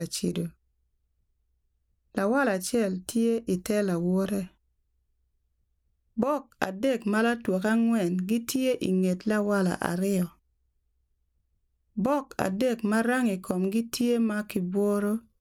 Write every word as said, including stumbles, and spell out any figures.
lacido. Lawal acel tye i te lawote. Bok adek ma latwoke angwen gitye i nget lawala aryo. Bok adek ma rangi komgi tye ma kiguro